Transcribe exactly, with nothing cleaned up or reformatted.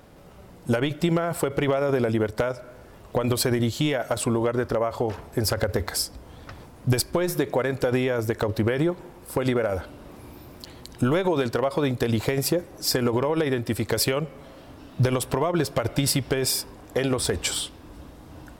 La víctima fue privada de la libertad cuando se dirigía a su lugar de trabajo en Zacatecas. Después de cuarenta días de cautiverio, fue liberada. Luego del trabajo de inteligencia, se logró la identificación de los probables partícipes en los hechos.